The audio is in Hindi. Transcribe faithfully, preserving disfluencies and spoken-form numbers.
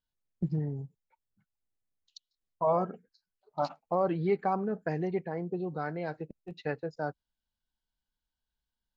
हम्म। और हाँ, और ये काम ना पहले के टाइम पे जो गाने आते थे छह छह सात